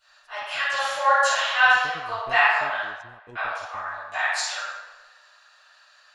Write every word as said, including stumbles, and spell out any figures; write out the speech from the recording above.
I can't afford to have The him go government said Sunday is backward, not open at the Bart moment. Baxter.